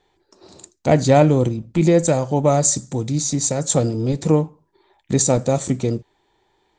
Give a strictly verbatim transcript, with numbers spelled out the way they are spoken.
Ka jalo re ipiletsa go ba sepodisi sa Tshwane Metro le South African